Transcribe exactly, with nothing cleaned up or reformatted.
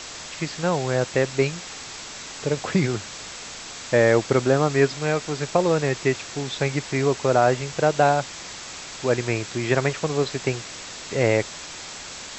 Difícil não, é até bem tranquilo. É, o problema mesmo é o que você falou, né? Ter tipo o sangue frio, a coragem para dar o alimento. E geralmente quando você tem é,